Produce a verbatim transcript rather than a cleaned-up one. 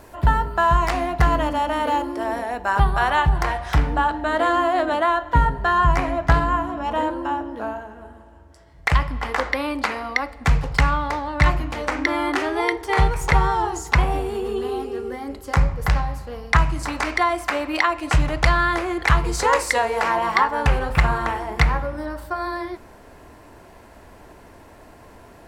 I can play the banjo, I can play guitar, I can play the mandolin till the stars fade. Mandolin till the stars fade. I can shoot the dice, baby, I can shoot a gun. I can sure show you how to have a little fun. Have a little fun.